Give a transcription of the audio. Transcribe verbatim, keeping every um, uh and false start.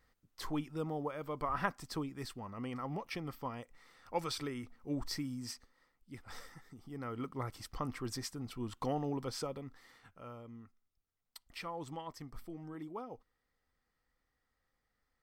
tweet them or whatever, but I had to tweet this one. I mean, I'm watching the fight. Obviously, Ortiz, you know, you know looked like his punch resistance was gone all of a sudden. Um, Charles Martin performed really well.